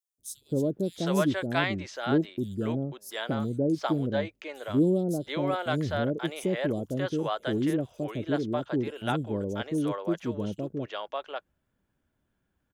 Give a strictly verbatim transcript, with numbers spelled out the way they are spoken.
सवाच्या कांय दिसां आदीं लोक उद्यानां, सामुदायिक केंद्रां, देवळां लागसार आनी हेर उक्त्या सुवातांचेर होळी लासपाखातीर लाकूड आनी जळोवाच्यो वस्तू पुंजावपाक लागतात.